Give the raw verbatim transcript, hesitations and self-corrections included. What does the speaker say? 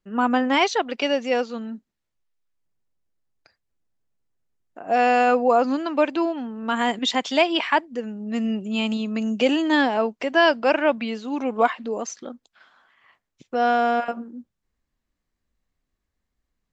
ما عملناهاش قبل كده دي اظن. أه واظن برضو ما ه- مش هتلاقي حد من يعني من جيلنا او كده جرب يزوره لوحده اصلا. ف